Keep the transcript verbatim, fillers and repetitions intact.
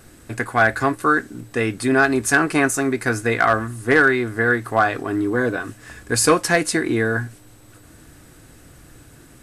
Like the Quiet Comfort, they do not need sound canceling because they are very, very quiet when you wear them. They're so tight to your ear.